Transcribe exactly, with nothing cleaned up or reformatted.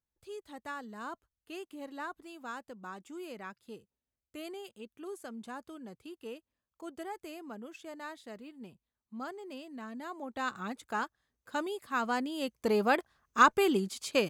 થી થતા લાભ કે ગેરલાભની વાત બાજુએ રાખીએ, તેને એટલું સમજાતું નથી કે કુદરતે મનુષ્યના શરીરને, મનને નાના મોટા આંચકા ખમી ખાવાની એક ત્રેવડ આપેલી જ છે.